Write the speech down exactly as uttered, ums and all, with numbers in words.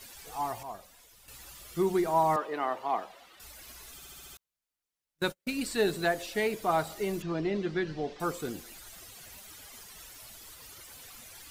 our heart, who we are in our heart. The pieces that shape us into an individual person